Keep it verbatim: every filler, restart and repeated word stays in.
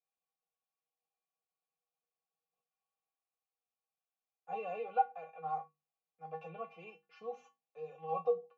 ايوه ايوه، لا انا انا بكلمك في ايه، شوف آه، الغضب